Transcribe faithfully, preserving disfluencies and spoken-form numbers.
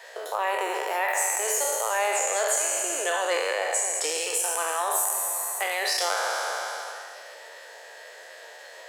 Apply the X. This applies, let's say you know that your ex is dating someone else and you're starting.